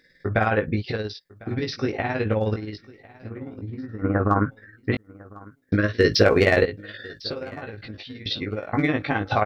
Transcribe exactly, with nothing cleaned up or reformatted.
about it because we basically added all these and we didn't use any of them, methods that we added. So that might have confused you, but I'm going to kind of talk